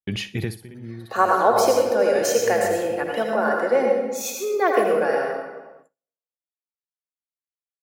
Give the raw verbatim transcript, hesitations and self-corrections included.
It has been used. 밤 아홉 시부터 열 시까지 남편과 아들은 신나게 놀아요.